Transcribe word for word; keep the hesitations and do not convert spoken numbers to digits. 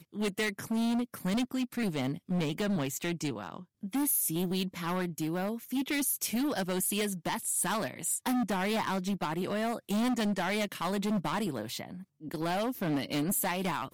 with their clean, clinically proven Mega Moisture Duo. This seaweed-powered duo features two of Osea's best sellers, Undaria Algae Body Oil and Undaria Collagen Body Lotion. Glow from the inside out